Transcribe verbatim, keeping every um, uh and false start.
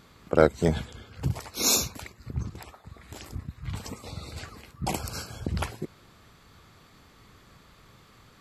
Por aquí.